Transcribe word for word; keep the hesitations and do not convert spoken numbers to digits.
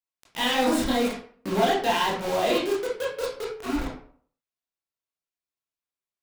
And I was like, what a bad boy.